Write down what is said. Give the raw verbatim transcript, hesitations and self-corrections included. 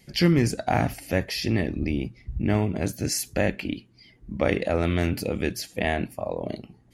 The spectrum is affectionately known as the "Specky" by elements of its fan following.